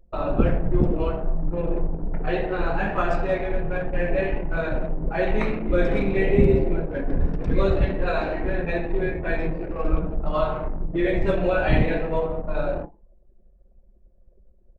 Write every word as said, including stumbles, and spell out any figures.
Uh, but you want no. I uh, I passed again with my friend and uh, I think working lady is much better because it uh, it will help you with financial problems or giving some more ideas about. Uh,